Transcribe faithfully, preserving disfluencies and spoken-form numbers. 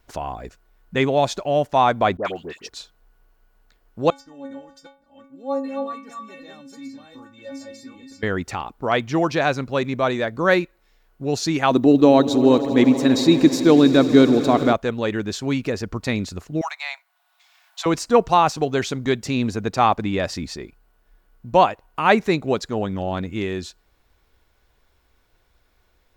five. They lost all five by double digits. What's going on? One, it might just be a down season for the S E C at the very top, right? Georgia hasn't played anybody that great. We'll see how the Bulldogs look. Maybe Tennessee could still end up good. We'll talk about them later this week as it pertains to the Florida game. So it's still possible there's some good teams at the top of the S E C. But I think what's going on is